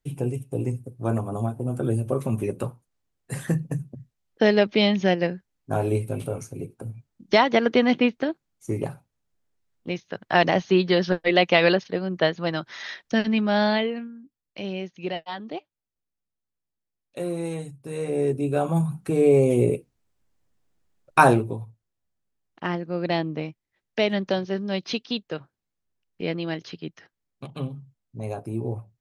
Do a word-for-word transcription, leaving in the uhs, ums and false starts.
Listo, listo, listo. Bueno, menos mal que no te lo dije por completo. Solo piénsalo. No, listo, entonces, listo. ¿Ya? ¿Ya lo tienes listo? Sí, ya. Listo. Ahora sí, yo soy la que hago las preguntas. Bueno, ¿tu animal es grande? Este, digamos que algo. Algo grande. Pero entonces no es chiquito. Sí, animal chiquito. Mm, mm, negativo.